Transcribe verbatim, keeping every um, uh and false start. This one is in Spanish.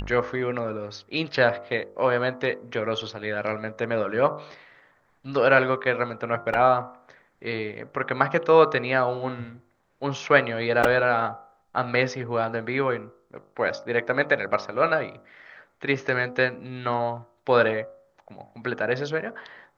Yo fui uno de los hinchas que obviamente lloró su salida, realmente me dolió. No era algo que realmente no esperaba, eh, porque más que todo tenía un, un sueño y era ver a, a Messi jugando en vivo y pues directamente en el Barcelona y tristemente no podré como completar ese sueño,